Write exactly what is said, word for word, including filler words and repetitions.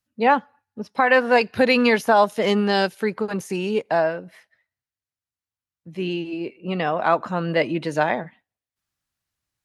Yeah. It's part of like putting yourself in the frequency of the, you know, outcome that you desire.